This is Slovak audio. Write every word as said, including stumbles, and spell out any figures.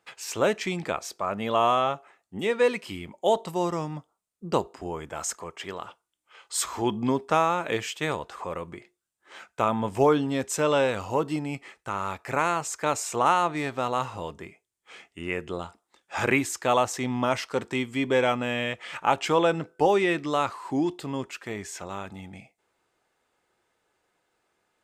Slečinka spanilá neveľkým otvorom do pôjda skočila. Schudnutá ešte od choroby. Tam voľne celé hodiny tá kráska slávievala hody. Jedla, hryskala si maškrty vyberané a čo len pojedla chutnučkej slaniny.